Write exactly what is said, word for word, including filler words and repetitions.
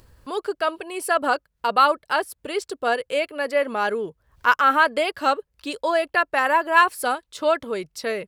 मुख्य कम्पनीसभक 'about us' पृष्ठ पर एक नजरि मारू आ अहाँ देखब कि ओ एकटा पैराग्राफसँ छोट होइत छै।